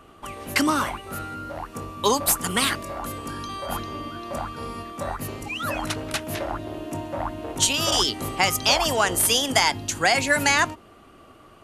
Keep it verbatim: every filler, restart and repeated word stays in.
Come on. Oops, the map. Gee, has anyone seen that treasure map?